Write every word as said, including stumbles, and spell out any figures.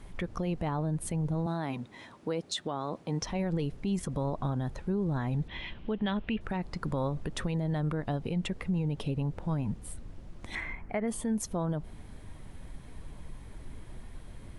strictly balancing the line, which, while entirely feasible on a through line, would not be practicable between a number of intercommunicating points. Edison's phone